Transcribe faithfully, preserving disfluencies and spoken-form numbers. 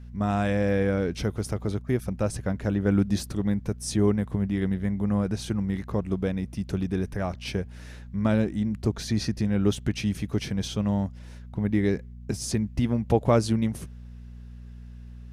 ma è, cioè questa cosa qui è fantastica anche a livello di strumentazione, come dire, mi vengono, adesso non mi ricordo bene i titoli delle tracce, ma in Toxicity nello specifico ce ne sono, come dire, sentivo un po' quasi un inf-